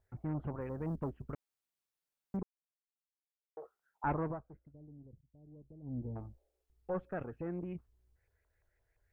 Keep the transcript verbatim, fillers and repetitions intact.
sobre el evento y su arroba Festival Universitario de la UNGOA. Oscar Reséndiz,